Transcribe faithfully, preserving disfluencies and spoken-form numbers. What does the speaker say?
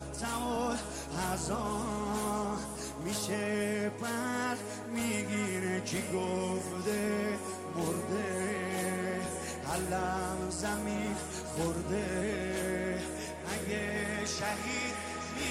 تمام از آن میشه پر میگیره کی گفته مرده علم زمین خورده اگه شهید